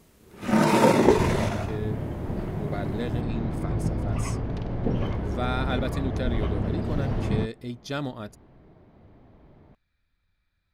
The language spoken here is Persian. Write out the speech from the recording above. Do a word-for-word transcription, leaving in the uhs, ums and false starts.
که مبلغ این فلسفه است. و البته نکته رو یادآوری کنم که ای جماعت